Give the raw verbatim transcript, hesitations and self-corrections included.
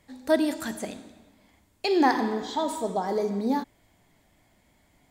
طريقتين: إما أن نحافظ على المياه